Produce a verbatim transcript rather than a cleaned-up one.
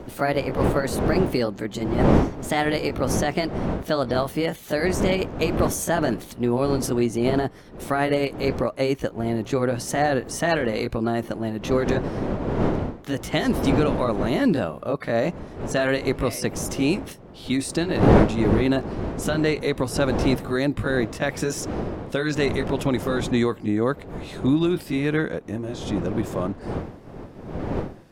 Friday, April first, Springfield, Virginia. Saturday, April second, Philadelphia. Thursday, April seventh, New Orleans, Louisiana. Friday, April eighth, Atlanta, Georgia. Sat Saturday, April ninth, Atlanta, Georgia. The tenth, you go to Orlando. Okay. Saturday, April sixteenth, Houston at Energy Arena. Sunday, April seventeenth, Grand Prairie, Texas. Thursday, April twenty-first, New York, New York. Hulu Theater at M S G. That'll be fun.